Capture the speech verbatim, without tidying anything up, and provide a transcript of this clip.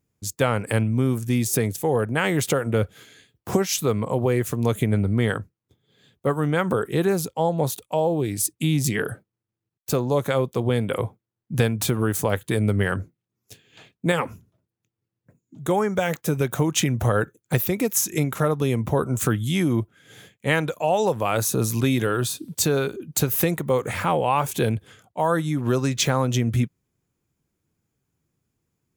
is done and move these things forward. Now you're starting to push them away from looking in the mirror. But remember, it is almost always easier to look out the window than to reflect in the mirror. Now, going back to the coaching part, I think it's incredibly important for you and all of us as leaders to, to think about how often are you really challenging people